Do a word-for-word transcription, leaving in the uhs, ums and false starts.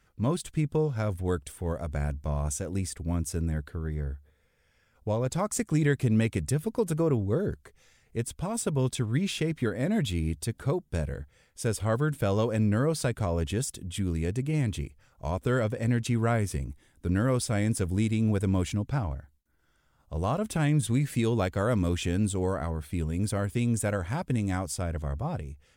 Most people have worked for a bad boss at least once in their career. While a toxic leader can make it difficult to go to work, it's possible to reshape your energy to cope better, says Harvard fellow and neuropsychologist Julia DeGangi, author of Energy Rising, The Neuroscience of Leading with Emotional Power. A lot of times we feel like our emotions or our feelings are things that are happening outside of our body,